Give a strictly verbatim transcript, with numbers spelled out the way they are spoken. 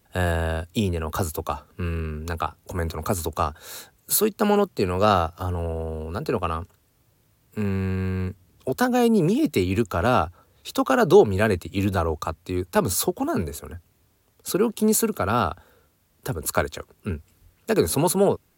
えー、いいねの数とか、うん、なんかコメントの数とか、そういったものっていうのが、あのー、なんていうのかな、うーん、お互いに見えているから、人からどう見られているだろうかっていう、多分そこなんですよね。それを気にするから多分疲れちゃう。うん。だけどそもそも